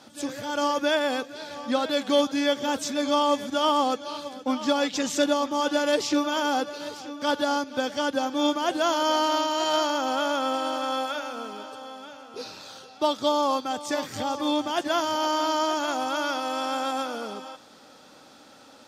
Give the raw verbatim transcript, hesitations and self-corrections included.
تو خرابه یاد گودی قتل گاو داد، اون جایی که صدا مادرش اومد قدم به قدم اومدن، با قامت خم اومدن.